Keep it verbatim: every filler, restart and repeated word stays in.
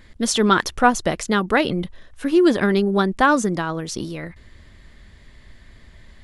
Mister Mott's prospects now brightened, for he was earning one thousand dollars a year.